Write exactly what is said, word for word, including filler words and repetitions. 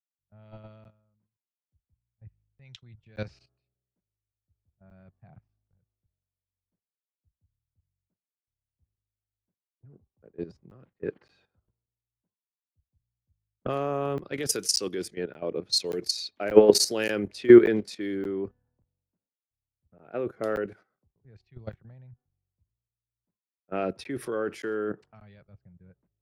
Um, I think we just uh, pass. Nope, that is not it. Um, I guess it still gives me an out of sorts. I will slam two into uh, Alucard. He has two life remaining. Uh, two for Archer. Oh yeah, that's gonna do it.